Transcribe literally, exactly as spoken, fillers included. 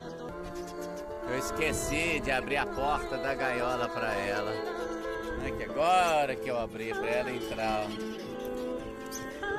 Eu esqueci de abrir a porta da gaiola pra ela. É que agora que eu abri pra ela entrar.